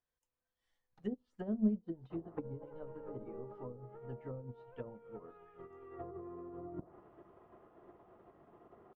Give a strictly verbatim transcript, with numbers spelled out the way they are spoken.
This then leads into the beginning of the video for The Drugs Don't Work.